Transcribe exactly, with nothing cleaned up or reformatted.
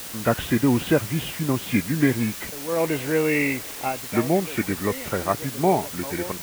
d'accéder aux services financiers numériques. Le monde se développe très rapidement. Le téléphone